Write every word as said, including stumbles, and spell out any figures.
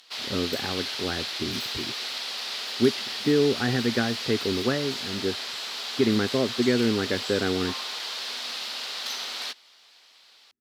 of Alex Gladstein's piece, which still, I have a guy's take on the way. I'm just getting my thoughts together, and like I said, I want to